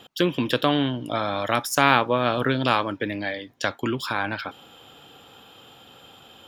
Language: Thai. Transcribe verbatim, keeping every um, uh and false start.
ซึ่งผมจะต้องเอ่อรับทราบว่าเรื่องราวมันเป็นยังไงจากคุณลูกค้าน่ะครับ